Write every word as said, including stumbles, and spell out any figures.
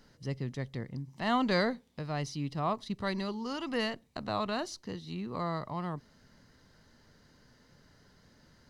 executive director and founder of I C U Talks. You probably know a little bit about us because you are on our